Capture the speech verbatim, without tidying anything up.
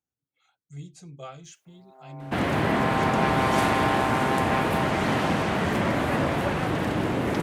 Wie zum Beispiel einen